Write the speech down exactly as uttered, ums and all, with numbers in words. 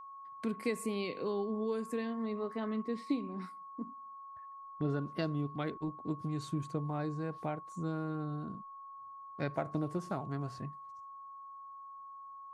Porque assim, o, o outro é um nível realmente acima. Mas a, a mim o que, mais, o, que o que me assusta mais é a parte da, é a parte da natação, mesmo assim.